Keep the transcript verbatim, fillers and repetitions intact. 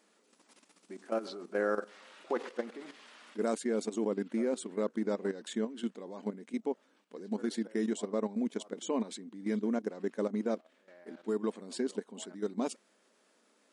because of their quick thinking. Gracias a su valentía, su rápida reacción y su trabajo en equipo, podemos decir que ellos salvaron a muchas personas, impidiendo una grave calamidad. El pueblo francés les concedió el más